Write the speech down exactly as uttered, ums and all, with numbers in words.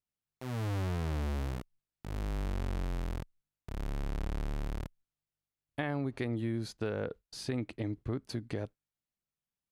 And we can use the sync input to get